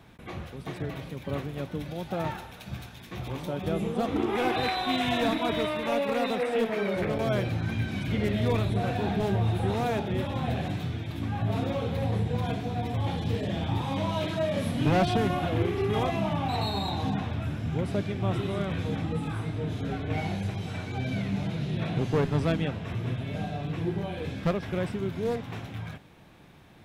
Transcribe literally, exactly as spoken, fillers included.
После сегодняшнего поражения от Элмонта просто обязан забрать очки. Аматиус Виноградов сетку разрывает. Стиль Йоренса такой гол он забивает. И... два шесть делает счет. Вот с таким настроем выходит на замену. Хороший, красивый гол.